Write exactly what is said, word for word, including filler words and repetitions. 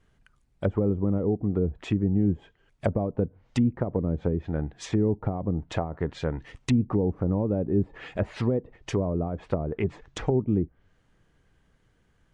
as well as when I opened the T V news about that decarbonization and zero carbon targets and degrowth and all that is a threat to our lifestyle. It's totally